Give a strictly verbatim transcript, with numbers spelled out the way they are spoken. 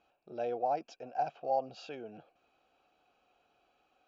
Lay white in F one soon.